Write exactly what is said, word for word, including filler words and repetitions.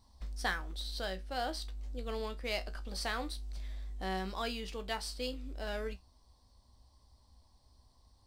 sounds. So first, you're going to want to create a couple of sounds. Um, I used Audacity. Uh, really